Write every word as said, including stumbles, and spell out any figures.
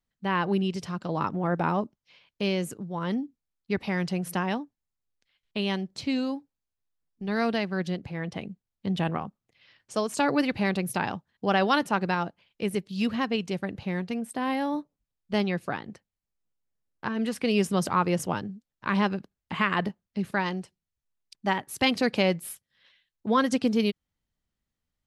that we need to talk a lot more about is one, your parenting style, and two, neurodivergent parenting in general. So let's start with your parenting style. What I want to talk about is if you have a different parenting style than your friend. I'm just going to use the most obvious one. I have a, had a friend that spanked her kids, wanted to continue